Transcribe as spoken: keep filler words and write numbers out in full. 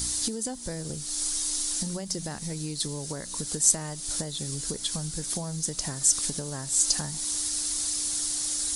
She was up early, and went about her usual work with the sad pleasure with which one performs a task for the last time.